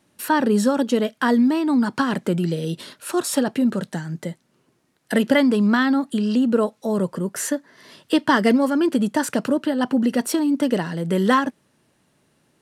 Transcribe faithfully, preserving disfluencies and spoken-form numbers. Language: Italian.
far risorgere almeno una parte di lei, forse la più importante. Riprende in mano il libro Horcrux e paga nuovamente di tasca propria la pubblicazione integrale dell'arte